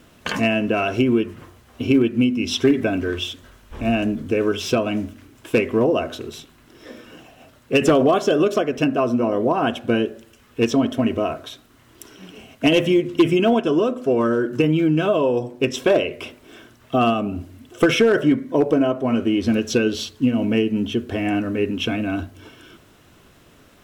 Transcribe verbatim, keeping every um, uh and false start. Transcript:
and uh, he would he would meet these street vendors, and they were selling fake Rolexes. It's a watch that looks like a ten thousand dollars watch, but it's only twenty bucks. And if you if you know what to look for, then you know it's fake. Um, for sure, if you open up one of these and it says, you know, made in Japan or made in China,